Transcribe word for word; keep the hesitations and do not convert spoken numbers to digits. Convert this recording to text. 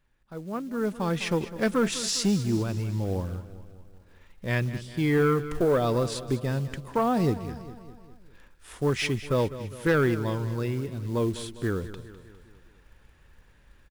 I wonder if I shall ever see you any more. And here poor Alice began to cry again, for she felt very lonely and low-spirited.